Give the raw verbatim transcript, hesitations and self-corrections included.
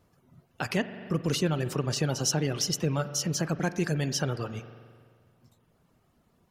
Aquest proporciona la informació necessària al sistema sense que pràcticament se n'adoni.